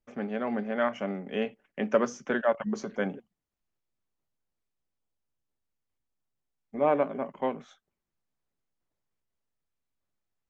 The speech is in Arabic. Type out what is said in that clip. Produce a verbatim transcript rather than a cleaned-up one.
من هنا ومن هنا عشان ايه انت بس ترجع تنبسط تاني. لا لا لا خالص.